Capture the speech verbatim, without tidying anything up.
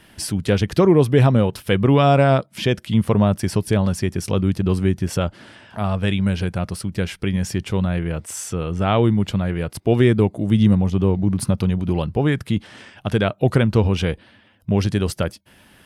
súťaže, ktorú rozbiehame od februára. Všetky informácie, sociálne siete sledujte, dozviete sa a veríme, že táto súťaž prinesie čo najviac záujmu, čo najviac poviedok. Uvidíme, možno do budúcna to nebudú len poviedky. A teda okrem toho, že môžete dostať